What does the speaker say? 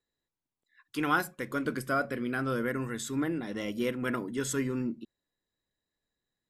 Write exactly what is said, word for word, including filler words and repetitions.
Aquí nomás te cuento que estaba terminando de ver un resumen de ayer. Bueno, yo soy un